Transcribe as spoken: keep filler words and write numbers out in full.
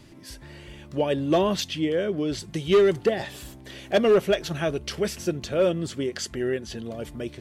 Why last year was the year of death. Emma reflects on how the twists and turns we experience in life make